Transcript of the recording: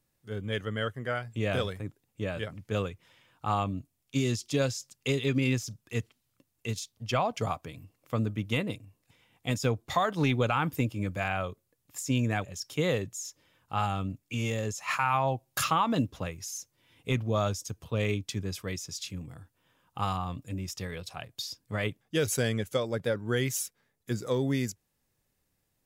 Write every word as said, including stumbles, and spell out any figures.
the Native American guy? Yeah. Billy. Think, yeah, yeah, Billy. Um, is just, it, I mean, it's it it's jaw-dropping from the beginning. And so partly what I'm thinking about seeing that as kids um, is how commonplace it was to play to this racist humor um, and these stereotypes, right? Yeah, saying it felt like that race is always